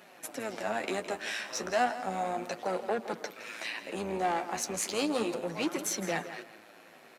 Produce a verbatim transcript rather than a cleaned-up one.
Да, и это всегда э, такой опыт именно осмыслений, увидеть себя.